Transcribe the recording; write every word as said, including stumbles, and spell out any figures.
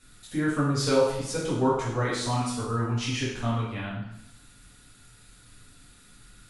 Feared for himself, he set to work to write sonnets for her when she should come again.